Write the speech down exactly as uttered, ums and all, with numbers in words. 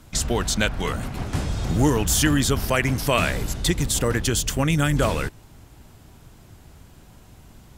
Sports Network. World Series of Fighting five. Tickets start at just twenty-nine dollars.